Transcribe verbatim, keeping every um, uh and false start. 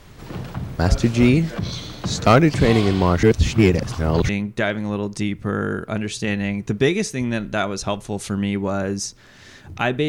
Master G started training in martial arts. Now, diving a little deeper, understanding. The biggest thing that that was helpful for me was I basically